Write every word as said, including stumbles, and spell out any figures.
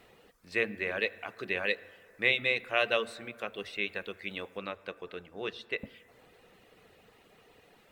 善であれ悪であれ、めいめい体を住みかとしていたときに行ったことに応じて、